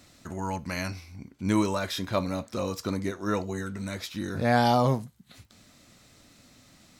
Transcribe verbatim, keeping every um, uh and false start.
World, man. New election coming up, though. It's going to get real weird the next year. Yeah.